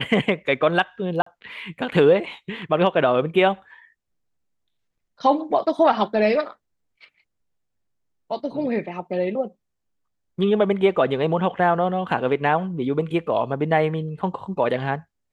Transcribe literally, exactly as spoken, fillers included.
cái con lắc lắc các thứ ấy, bạn có học cái đó ở bên kia không? Không, bọn tôi không phải học cái đấy bạn ạ. Bọn tôi không hề phải học cái đấy luôn. nhưng nhưng mà bên kia có những cái môn học nào nó nó khác ở Việt Nam không? Ví dụ bên kia có mà bên này mình không không có chẳng hạn.